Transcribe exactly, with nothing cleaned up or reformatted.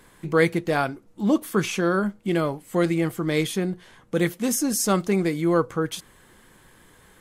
break it down. Look for sure, you know, for the information. But if this is something that you are purchasing,